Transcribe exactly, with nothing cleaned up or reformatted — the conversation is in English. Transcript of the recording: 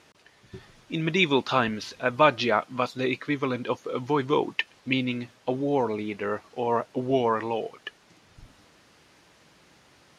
In medieval times, a "vajja" was the equivalent of a voivode, meaning a war leader or warlord.